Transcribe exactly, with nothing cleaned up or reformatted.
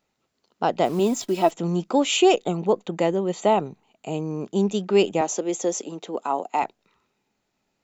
but that means we have to negotiate and work together with them and integrate their services into our app